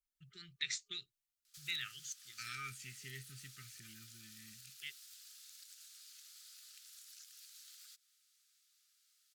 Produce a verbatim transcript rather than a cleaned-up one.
un contexto de la hostia. Ah, sí, sí, estos sí parciales de... Eh,